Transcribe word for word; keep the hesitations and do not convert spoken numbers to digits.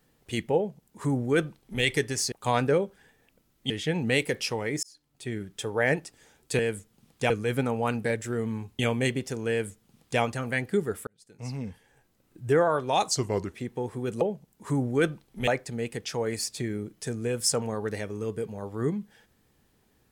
people who would make a decision, condo decision, make a choice to, to rent, to live, to live in a one bedroom, you know, maybe to live downtown Vancouver, for instance. Mm-hmm. There are lots of other people who would who would like to make a choice to to live somewhere where they have a little bit more room.